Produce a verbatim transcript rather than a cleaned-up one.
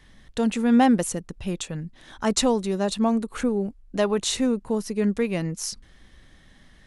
"Don't you remember," said the patron, "I told you that among the crew there were two Corsican brigands?"